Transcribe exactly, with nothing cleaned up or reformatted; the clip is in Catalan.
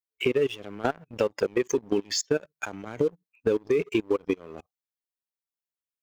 Era germà del també futbolista Amaro Dauder i Guardiola.